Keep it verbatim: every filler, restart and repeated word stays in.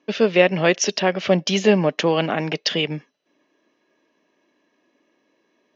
Schiffe werden heutzutage von Dieselmotoren angetrieben.